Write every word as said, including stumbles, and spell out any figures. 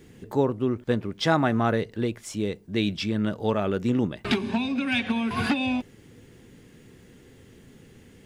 recordul pentru cea mai mare lecție de igienă orală din lume.